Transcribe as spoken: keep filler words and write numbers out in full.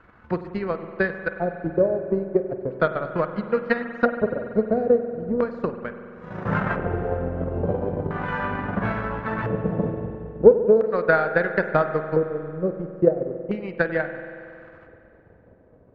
positiva ad un test antidoping, accertata la sua innocenza, potrà giocare gli U S Open. Buongiorno da Dario Castaldo con il notiziario in italiano.